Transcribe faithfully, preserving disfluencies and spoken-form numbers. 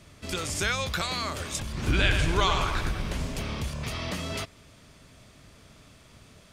To sell cars, let's rock!